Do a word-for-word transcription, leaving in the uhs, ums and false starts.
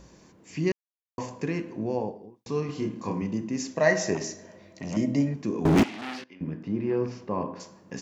Fear of trade war also hit commodities prices, leading to a weakness in material stocks,